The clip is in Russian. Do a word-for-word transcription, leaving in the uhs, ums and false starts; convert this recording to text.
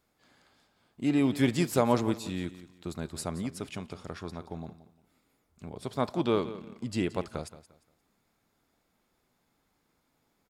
Или утвердиться, а может быть, и, кто знает, усомниться в чем-то хорошо знакомом. Вот. Собственно, откуда идея подкаста?